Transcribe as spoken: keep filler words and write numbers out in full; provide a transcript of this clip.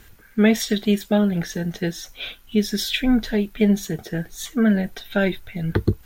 Most of these bowling centres use a string-type pin setter similar to five-pin.